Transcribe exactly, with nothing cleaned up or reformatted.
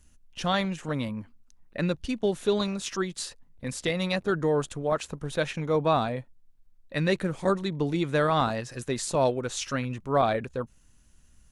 chimes ringing, and the people filling the streets and standing at their doors to watch the procession go by, and they could hardly believe their eyes as they saw what a strange bride their